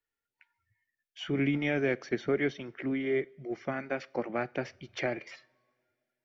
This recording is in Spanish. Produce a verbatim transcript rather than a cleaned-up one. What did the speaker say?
Su línea de accesorios incluye bufandas, corbatas y chales.